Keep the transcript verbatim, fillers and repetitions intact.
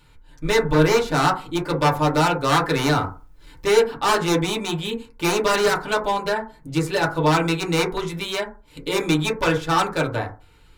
में ब'रें शा इक वफादार गाह्क रेहा आं, ते अजें बी मिगी केईं बारी आखना पौंदा ऐ जिसलै अखबार मिगी नेईं पुजदी ऐ। एह् मिगी परेशान करदा ऐ।